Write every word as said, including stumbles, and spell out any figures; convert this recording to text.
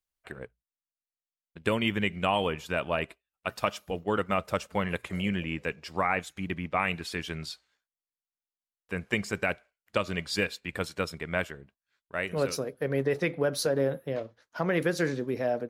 accurate. Don't even acknowledge that, like, a touch, a word-of-mouth touch point in a community that drives B two B buying decisions, then thinks that that doesn't exist because it doesn't get measured, right? Well, so, it's like, I mean, they think website, you know, how many visitors do we have?